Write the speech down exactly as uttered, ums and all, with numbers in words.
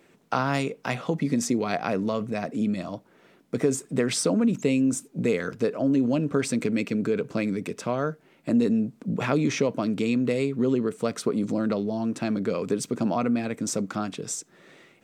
I I hope you can see why I love that email, because there's so many things there that only one person could make him good at playing the guitar. And then how you show up on game day really reflects what you've learned a long time ago, that it's become automatic and subconscious.